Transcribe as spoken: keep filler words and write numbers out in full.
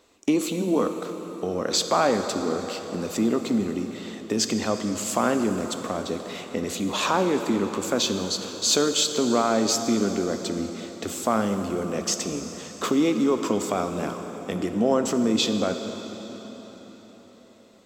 If you work or aspire to work in the theater community, this can help you find your next project. And if you hire theater professionals, search the Rise Theater Directory to find your next team. Create your profile now and get more information by